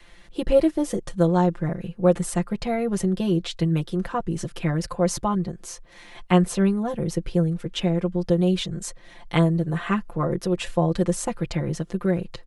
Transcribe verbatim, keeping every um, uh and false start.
He paid a visit to the library, where the secretary was engaged in making copies of Kara's correspondence, answering letters appealing for charitable donations, and in the hack words which fall to the secretaries of the great.